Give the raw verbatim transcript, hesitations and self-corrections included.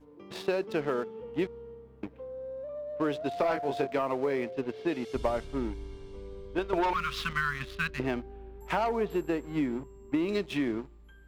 said to her, "Give me," for his disciples had gone away into the city to buy food. Then the woman of Samaria said to him, "How is it that you, being a Jew,